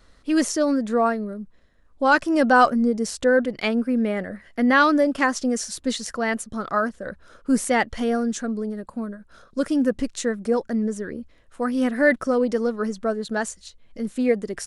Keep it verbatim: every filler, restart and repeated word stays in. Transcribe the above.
He was still in the drawing room, walking about in a disturbed and angry manner, and now and then casting a suspicious glance upon Arthur, who sat pale and trembling in a corner, looking the picture of guilt and misery, for he had heard Chloe deliver his brother's message, and feared that